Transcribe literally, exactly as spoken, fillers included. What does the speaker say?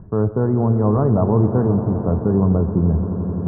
For a thirty-one-year-old running back, well, he'll be thirty-one seasons, thirty-one by the season end.